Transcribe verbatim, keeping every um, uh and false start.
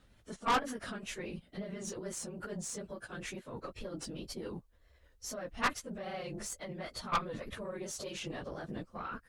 The thought of the country and a visit with some good, simple country folk appealed to me, too. So I packed the bags and met Tom at Victoria Station at eleven o'clock.